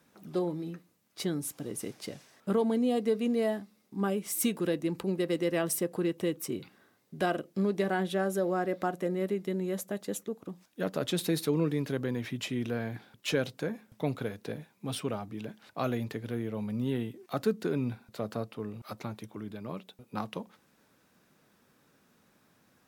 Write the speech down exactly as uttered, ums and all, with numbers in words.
două mii cincisprezece. România devine mai sigură din punct de vedere al securității, dar nu deranjează oare partenerii din Est acest lucru? Iată, acesta este unul dintre beneficiile certe, concrete, măsurabile ale integrării României, atât în Tratatul Atlanticului de Nord, NATO,